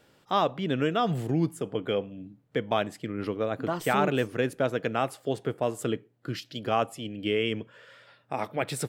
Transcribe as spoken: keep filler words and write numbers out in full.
A, bine, noi n-am vrut să băgăm pe bani skin-uri în joc, dar dacă da, chiar sunt... le vreți pe asta, că n-ați fost pe fază să le câștigați in-game, acum ce să